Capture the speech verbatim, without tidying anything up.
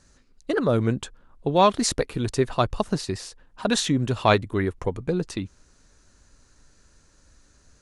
In a moment, a wildly speculative hypothesis had assumed a high degree of probability.